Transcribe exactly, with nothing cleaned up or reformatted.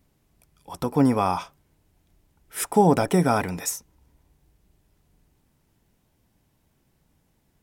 男には不幸だけがあるんです。